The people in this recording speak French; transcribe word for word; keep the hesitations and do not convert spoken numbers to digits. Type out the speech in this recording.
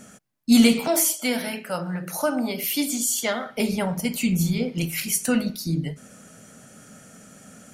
Il est considéré comme le premier physicien ayant étudié les cristaux liquides.